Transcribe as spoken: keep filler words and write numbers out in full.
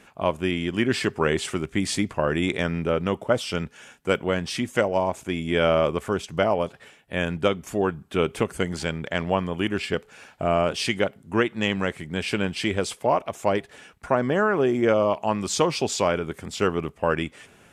of the leadership race for the P C party, and uh, no question that when she fell off the uh, the first ballot and Doug Ford uh, took things and, and won the leadership, uh, she got great name recognition, and she has fought a fight primarily uh, on the social side of the Conservative Party